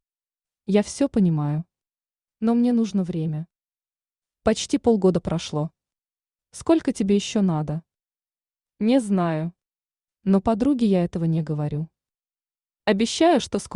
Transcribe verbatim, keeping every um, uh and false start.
Я все понимаю. Но мне нужно время. Почти полгода прошло. Сколько тебе еще надо? Не знаю. Но подруге я этого не говорю. Обещаю, что скоро